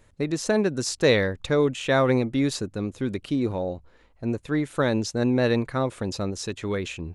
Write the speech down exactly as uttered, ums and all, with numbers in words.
They descended the stair, Toad shouting abuse at them through the keyhole, and the three friends then met in conference on the situation.